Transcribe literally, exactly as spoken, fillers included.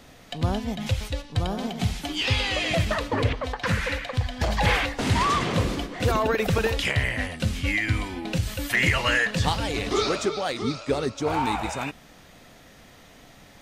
Loving it, loving it. Yeah! Y'all ready for this? Can you feel it? Hi, it's Richard White. You've got to join me because I'm...